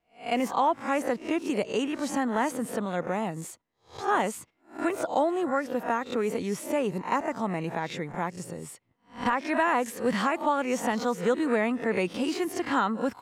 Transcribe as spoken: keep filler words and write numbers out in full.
and is all priced at fifty to eighty percent less than similar brands. Plus, Quince only works with factories that use safe and ethical manufacturing practices. Pack your bags with high-quality essentials you'll be wearing for vacations to come with